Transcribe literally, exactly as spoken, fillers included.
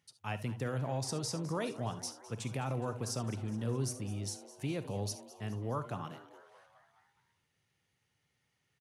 I think there are also some great ones, but you got to work with somebody who knows these vehicles and work on it.